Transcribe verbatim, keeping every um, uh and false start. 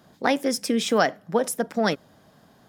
Life is too short. What's the point?